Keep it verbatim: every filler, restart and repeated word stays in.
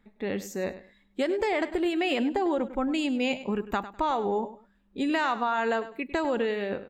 எந்த இடத்துலையுமே எந்த ஒரு பொண்ணையுமே ஒரு தப்பாவோ இல்லை அவளை கிட்ட ஒரு